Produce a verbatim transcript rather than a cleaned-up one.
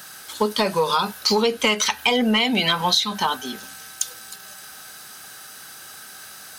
Protagoras pourrait être elle-même une invention tardive.